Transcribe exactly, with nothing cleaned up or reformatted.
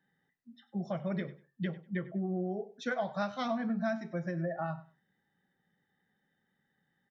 กูขอโทษเดี๋ยวเดี๋ยวเดี๋ยวกูช่วยออกค่าข้าวให้มึง ห้าสิบเปอร์เซ็นต์ เลยอะ